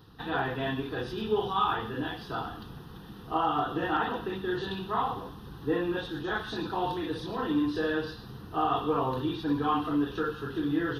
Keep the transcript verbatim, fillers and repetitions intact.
guy again because he will hide the next time, uh, then I don't think there's any problem. Then Mister Jefferson calls me this morning and says, uh, well, he's been gone from the church for two years.